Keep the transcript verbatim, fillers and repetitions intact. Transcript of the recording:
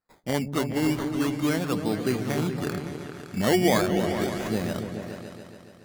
and produce regrettable behavior. No one is exempt.